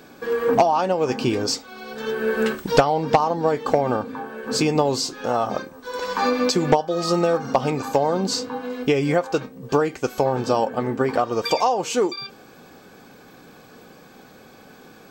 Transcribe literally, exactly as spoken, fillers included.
Oh, I know where the key is. Down bottom right corner. Seeing those uh, two bubbles in there behind the thorns? Yeah, you have to break the thorns out. I mean, break out of the thorns. Oh, shoot!